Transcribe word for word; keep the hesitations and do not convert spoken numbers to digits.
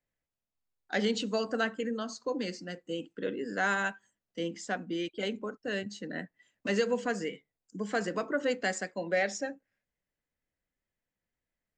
A gente volta naquele nosso começo, né? Tem que priorizar, tem que saber que é importante, né? Mas eu vou fazer, vou fazer, vou aproveitar essa conversa.